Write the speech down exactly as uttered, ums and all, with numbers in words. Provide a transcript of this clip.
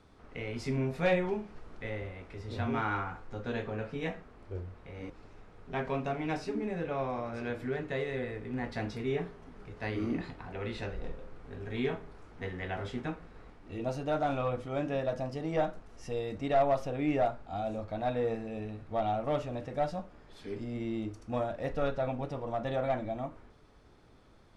Eh, hicimos un Facebook eh, que se uh-huh. llama Doctor Ecología. Sí. Eh, la contaminación viene de lo, de lo efluente ahí de, de una chanchería que está ahí uh-huh. a la orilla de, del río, del, del arroyito. Eh, no se tratan los efluentes de la chanchería, se tira agua servida a los canales, de, bueno, al arroyo en este caso. Sí. Y bueno, esto está compuesto por materia orgánica, ¿no?